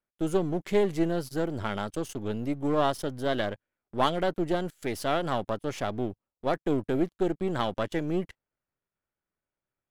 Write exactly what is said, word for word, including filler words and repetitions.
तुजो मुखेल जिनस जर न्हाणाचो सुगंधी गुळो आसत जाल्यार, वांगडा तुज्यान फेंसाळ न्हावपाचो शाबू, वा टवटवीत करपी न्हावपाचें मीठ?